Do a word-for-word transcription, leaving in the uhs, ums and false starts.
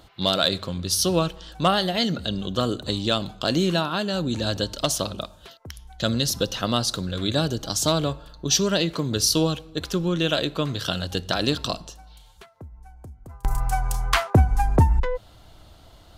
ما رأيكم بالصور؟ مع العلم أنه ضل أيام قليلة على ولادة أصالة، كم نسبة حماسكم لولادة أصالة؟ وشو رأيكم بالصور؟ اكتبوا لي رأيكم بخانة التعليقات.